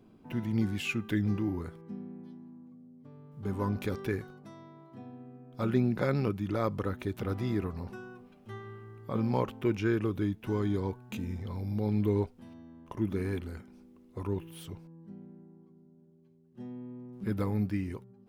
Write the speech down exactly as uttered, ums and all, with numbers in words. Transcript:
abitudini vissute in due. Bevo anche a te, all'inganno di labbra che tradirono, al morto gelo dei tuoi occhi, a un mondo crudele, rozzo, ed a un Dio